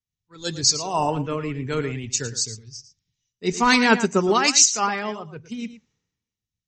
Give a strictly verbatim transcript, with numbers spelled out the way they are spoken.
religious at all and don't even go to any church service, they find out that the lifestyle of the people